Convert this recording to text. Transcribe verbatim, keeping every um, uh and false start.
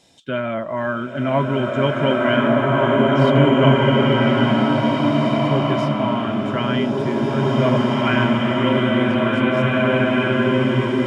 uh, our inaugural drill program was focused on trying to develop a plan to grow the resources